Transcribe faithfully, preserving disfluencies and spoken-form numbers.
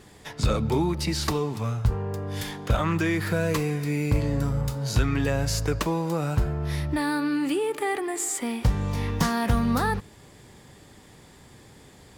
Забуті слова, там дихає вільно земля степова. Нам вітер несе аромат